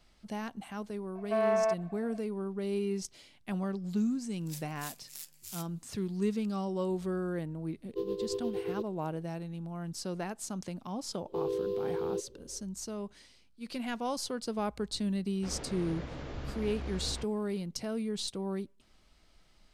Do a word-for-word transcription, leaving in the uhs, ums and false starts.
that and how they were raised and where they were raised, and we're losing that um, through living all over, and we we just don't have a lot of that anymore. And so that's something also offered by hospice. And so you can have all sorts of opportunities to create your story and tell your story